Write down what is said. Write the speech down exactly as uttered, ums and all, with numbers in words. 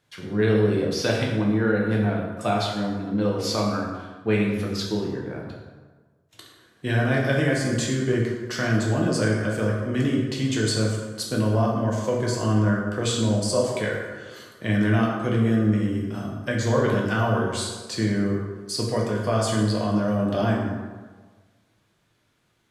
It's really upsetting when you're in a classroom in the middle of summer waiting for the school year to end. Yeah, and I, I think I've seen two big trends. One is I, I feel like many teachers have spent a lot more focus on their personal self-care, and they're not putting in the um, exorbitant hours to support their classrooms on their own dime.